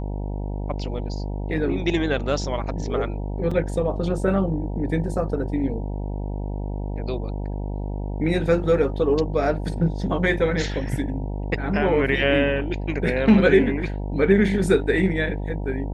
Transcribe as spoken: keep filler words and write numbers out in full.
محدش والله لسه. ايه ده؟ مين بيلي ميلر ده اصلا ولا حد يسمع عنه؟ يقول لك سبعتاشر سنة ومئتين وتسعة وثلاثين يوم. يا دوبك. مين اللي فاز بدوري ابطال اوروبا ألف وتسعمية وتمانية وخمسين؟ يا عم هو في ايه؟ ريال ريال امال ايه مدريد. امال ايه مش مصدقين يعني الحتة دي؟